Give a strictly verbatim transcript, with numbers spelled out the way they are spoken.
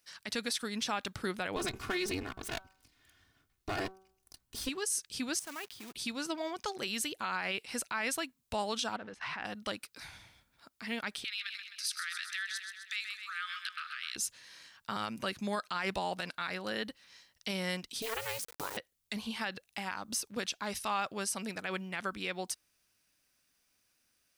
I took a screenshot to prove that I wasn't crazy, and that was it. But he was he was semi-cute. He was the one with the lazy eye. His eyes, like, bulged out of his head. Like, I don't, I can't even describe it. They're just big, round eyes. Um, like, more eyeball than eyelid. And he had a nice butt. And he had abs, which I thought was something that I would never be able to